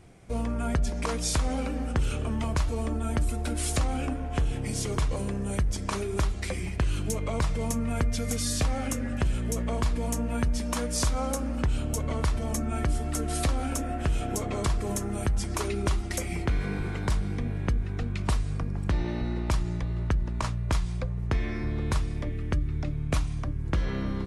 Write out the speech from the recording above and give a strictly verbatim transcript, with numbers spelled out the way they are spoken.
All night to get some, I'm up all night for good fun. He's up all night to get lucky. We're up all night to the sun. We're up all night to get some. We're up all night for good fun. We're up all night to get lucky.